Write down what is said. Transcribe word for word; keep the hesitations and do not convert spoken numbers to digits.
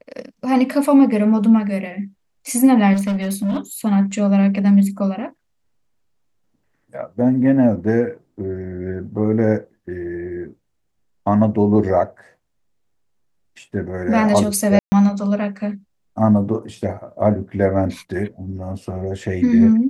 Hani kafama göre, moduma göre. Siz neler seviyorsunuz sanatçı olarak ya da müzik olarak? Ya ben genelde e, böyle e, Anadolu rock, işte böyle Ben de çok Haluk, severim Anadolu rock'ı. Anadolu işte Haluk Levent'ti. Ondan sonra Hı şeydi. hı.